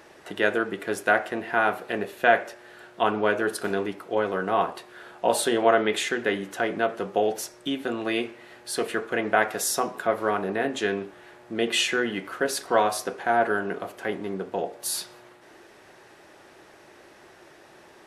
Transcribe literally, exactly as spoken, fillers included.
together, because that can have an effect on whether it's going to leak oil or not. Also, you want to make sure that you tighten up the bolts evenly. So if you're putting back a sump cover on an engine, make sure you crisscross the pattern of tightening the bolts.